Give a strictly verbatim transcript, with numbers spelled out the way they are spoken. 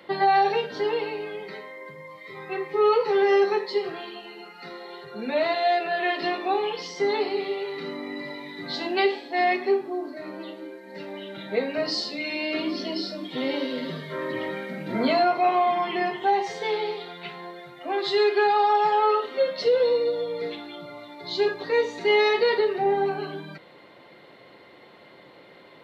vérité, et pour le retenir, même le devancer, je n'ai fait que courir et me suis essoufflé, ignorant le passé, conjuguant au futur, je précède de moi